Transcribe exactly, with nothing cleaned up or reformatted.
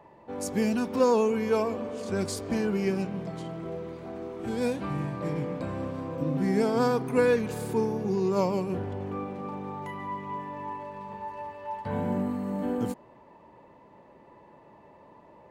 It's been a glorious experience. Yeah, yeah. And we are grateful, Lord.